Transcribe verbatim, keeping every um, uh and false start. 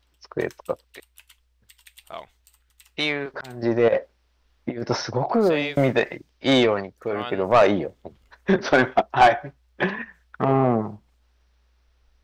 机使って。っていう感じで言うとすごく意味でいいように聞こえるけど、まあいいよ。それは、はい。うん。